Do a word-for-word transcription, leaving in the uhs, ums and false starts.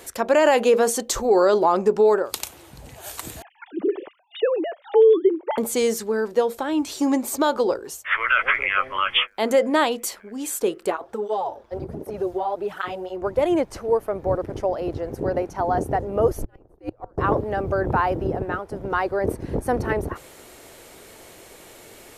Cabrera gave us a tour along the border. Is where they'll find human smugglers. We're not picking up much. And at night, we staked out the wall. And you can see the wall behind me. We're getting a tour from Border Patrol agents where they tell us that most nights they are outnumbered by the amount of migrants, sometimes